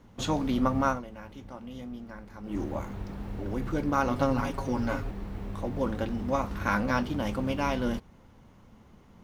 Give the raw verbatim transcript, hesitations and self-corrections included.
โชคดีมาก ๆ เลยนะ ที่ตอนนี้ยังมีงานทำอยู่อะ โอ้โฮ เพื่อนบ้านเราตั้งหลายคนน่ะ เขาบ่นกันว่า หางานที่ไหนก็ไม่ได้เลย